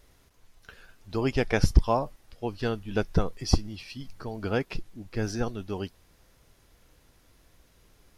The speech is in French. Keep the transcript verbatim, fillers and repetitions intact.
Dorica Castra provient du latin et signifie camp grec ou caserne dorique.